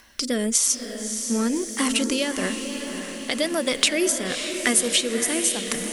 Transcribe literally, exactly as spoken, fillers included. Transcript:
did this, one after the other. I then let that trace up, as if she would say something.